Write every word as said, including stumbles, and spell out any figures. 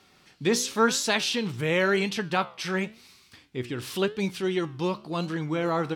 This first session, very introductory. If you're flipping through your book, wondering where are the